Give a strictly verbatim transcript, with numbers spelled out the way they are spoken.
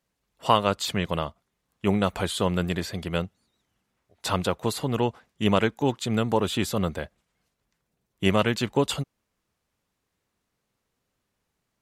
화가 치밀거나 용납할 수 없는 일이 생기면 잠자코 손으로 이마를 꾹 찝는 버릇이 있었는데 이마를 찝고 천